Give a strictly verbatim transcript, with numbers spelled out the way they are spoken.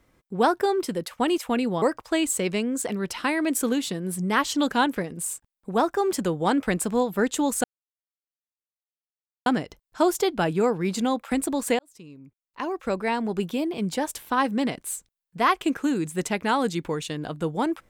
Welcome to the twenty twenty-one Workplace Savings and Retirement Solutions National Conference. Welcome to the One Principal Virtual Summit, hosted by your regional principal sales team. Our program will begin in just five minutes. That concludes the technology portion of the One